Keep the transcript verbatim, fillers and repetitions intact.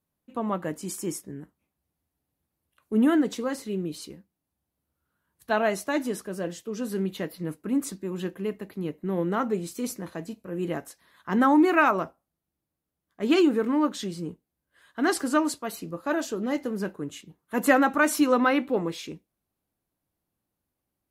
помогать, естественно. У нее началась ремиссия. Вторая стадия, сказали, что уже замечательно. В принципе, уже клеток нет. Но надо, естественно, ходить проверяться. Она умирала. А я ее вернула к жизни. Она сказала спасибо. Хорошо, на этом закончили. Хотя она просила моей помощи.